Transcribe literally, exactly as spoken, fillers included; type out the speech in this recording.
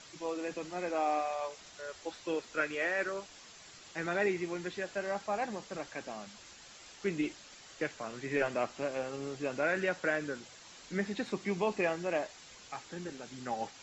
tipo deve tornare da un posto straniero e magari tipo invece di stare a Palermo stare a Catania, quindi che fa? Non si deve andare, a, non si deve andare lì a prenderlo. Mi è successo più volte di andare a prenderla di notte,